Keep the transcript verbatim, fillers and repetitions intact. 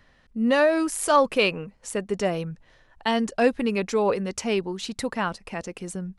"No sulking," said the dame, and opening a drawer in the table she took out a catechism.